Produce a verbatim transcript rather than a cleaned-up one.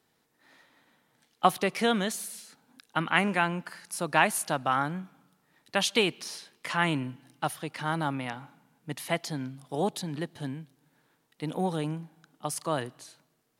Auf der Kirmes, am Eingang zur Geisterbahn, da steht kein Afrikaner mehr mit fetten, roten Lippen, den Ohrring aus Gold